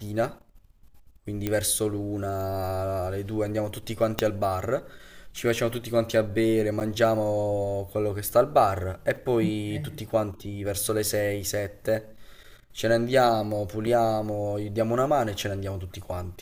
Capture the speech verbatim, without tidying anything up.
mattina, quindi verso l'una, le due andiamo tutti quanti al bar, ci facciamo tutti quanti a bere, mangiamo quello che sta al bar e poi Ok. tutti quanti verso le sei, sette ce ne andiamo, puliamo, gli diamo una mano e ce ne andiamo tutti quanti.